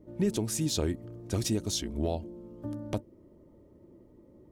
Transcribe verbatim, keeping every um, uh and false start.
呢一種思緒就好似一個漩渦。